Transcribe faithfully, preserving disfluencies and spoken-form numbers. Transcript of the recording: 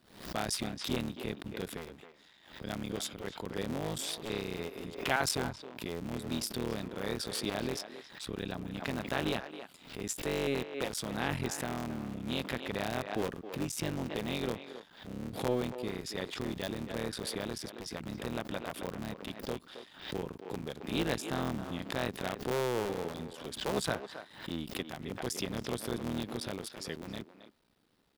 espacio en quién y qué punto f m. Bueno amigos, recordemos eh, el caso que hemos visto en redes sociales sobre la muñeca Natalia. Este personaje, esta muñeca creada por Cristian Montenegro, un joven que se ha hecho viral en redes sociales, especialmente en la plataforma de TikTok, por convertir a esta muñeca de trapo en su esposa, y que también pues tiene otros tres muñecos a los que según él